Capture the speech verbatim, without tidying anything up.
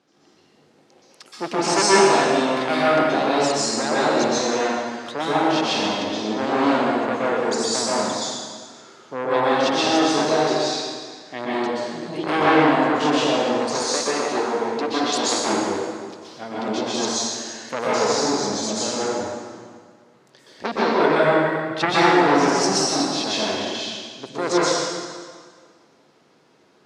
We can see that we cover devices and rallies around climate change and warming and predator response, where we change the desert and the appreciation of suspected indigenous people and indigenous fellow citizens and so on. People are generally resistant to change. The first